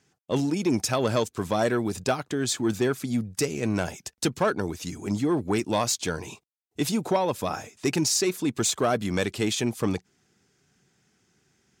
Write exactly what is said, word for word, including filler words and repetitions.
A leading telehealth provider with doctors who are there for you day and night to partner with you in your weight loss journey. If you qualify, they can safely prescribe you medication from the